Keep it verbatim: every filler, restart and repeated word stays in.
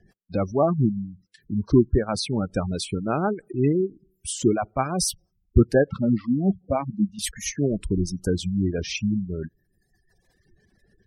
d'avoir une, une coopération internationale, et cela passe peut-être un jour par des discussions entre les États-Unis et la Chine